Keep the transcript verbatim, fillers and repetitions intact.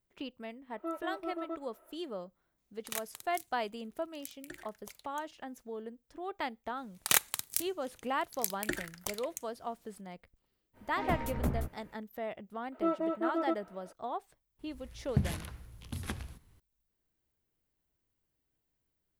treatment had flung him into a fever, which was fed by the inflammation of his parched and swollen throat and tongue. He was glad for one thing: the rope was off his neck. That had given them an unfair advantage, but now that it was off, he would show them.